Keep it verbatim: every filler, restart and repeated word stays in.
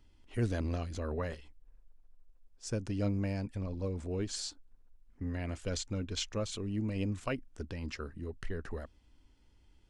"Here then lies our way," said the young man in a low voice. "Manifest no distrust, or you may invite the danger you appear to have."